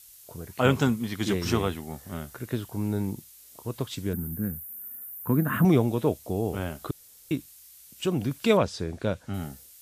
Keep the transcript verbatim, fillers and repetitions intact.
아 연탄 이제 그저 예, 부셔가지고 예. 그렇게 해서 굽는 호떡집이었는데 거기는 아무 연고도 없고 예. 그 좀 늦게 왔어요. 그러니까 음.